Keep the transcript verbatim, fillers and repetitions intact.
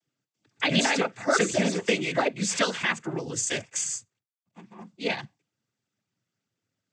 I mean, I know personally the thing is that you still have to roll a six. Uh-huh. Yeah.